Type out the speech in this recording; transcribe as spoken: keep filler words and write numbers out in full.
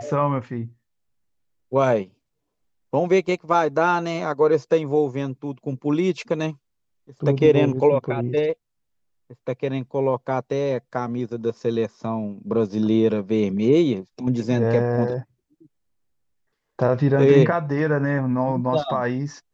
São, meu filho. Uai, vamos ver o que que vai dar, né? Agora você está envolvendo tudo com política, né? Você está Tudo querendo envolvido com colocar política. até, você está querendo colocar até camisa da seleção brasileira vermelha. Estão dizendo que é por conta. É, tá virando É, brincadeira, né? No nosso então, país.